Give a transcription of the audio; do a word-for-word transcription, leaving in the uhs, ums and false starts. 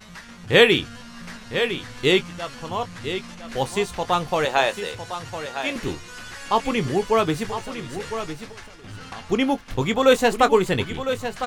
হেৰি হেৰি এই কিতাপখনত এই পঁচিছ শতাংশ ৰেহাই আছে শতাংশ ৰেহাই কিন্তু আপুনি মোৰ পৰা বেছি আপুনি মোৰ পৰা বেছি পইচা লৈছে আপুনি মোক ঠগিবলৈ চেষ্টা কৰিছে নেকি চেষ্টা